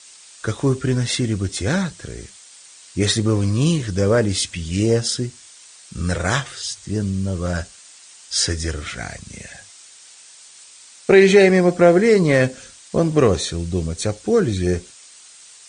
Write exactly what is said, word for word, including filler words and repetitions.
какую приносили бы театры, если бы в них давались пьесы нравственного содержания. Проезжая мимо правления, он бросил думать о пользе